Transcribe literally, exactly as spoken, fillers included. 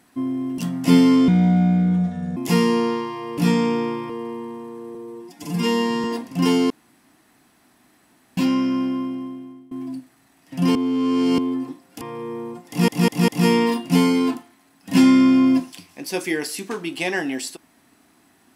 And so if you're a super beginner and you're still